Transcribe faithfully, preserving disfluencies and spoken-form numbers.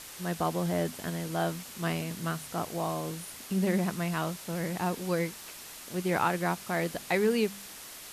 my bobbleheads, and I love my mascot walls, either at my house or at work with your autograph cards. I really